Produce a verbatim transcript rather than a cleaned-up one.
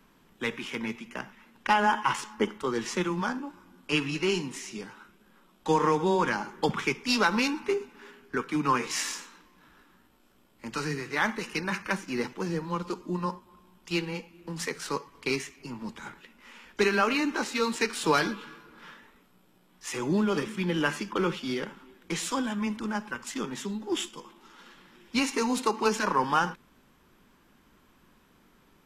la epigenética, cada aspecto del ser humano evidencia, corrobora objetivamente lo que uno es. Entonces, desde antes que nazcas y después de muerto, uno tiene un sexo que es inmutable. Pero la orientación sexual, según lo define la psicología, es solamente una atracción, es un gusto. Y este gusto puede ser romántico,